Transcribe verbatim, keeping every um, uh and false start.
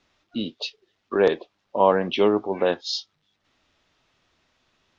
eat, bread, or endurable less.